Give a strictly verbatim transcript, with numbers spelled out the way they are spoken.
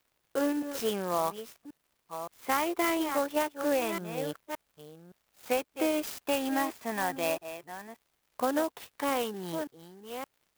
運賃を最大ごひゃくえんに設定していますので、この機会に